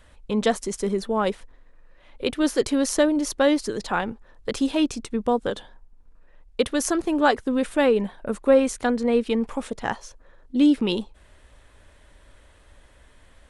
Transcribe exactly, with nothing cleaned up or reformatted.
in justice to his wife. It was that he was so indisposed at the time that he hated to be bothered. It was something like the refrain of Gray's Scandinavian prophetess, "Leave me."